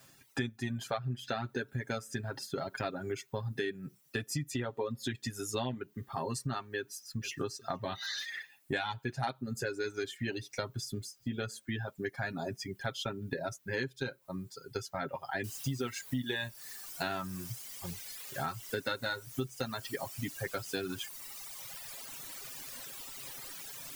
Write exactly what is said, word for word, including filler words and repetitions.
Den, den schwachen Start der Packers, den hattest du ja gerade angesprochen, den, der zieht sich auch bei uns durch die Saison mit ein paar Ausnahmen jetzt zum Schluss, aber ja, wir taten uns ja sehr, sehr schwierig. Ich glaube, bis zum Steelers-Spiel hatten wir keinen einzigen Touchdown in der ersten Hälfte und das war halt auch eins dieser Spiele ähm, und ja, da, da, da wird es dann natürlich auch für die Packers sehr, sehr schwierig.